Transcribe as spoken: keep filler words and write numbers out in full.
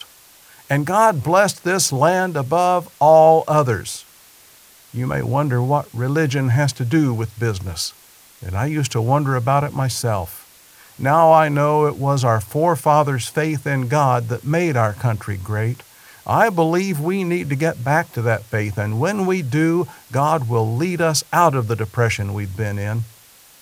And God blessed this land above all others. You may wonder what religion has to do with business. And I used to wonder about it myself. Now I know it was our forefathers' faith in God that made our country great. I believe we need to get back to that faith, and when we do, God will lead us out of the depression we've been in.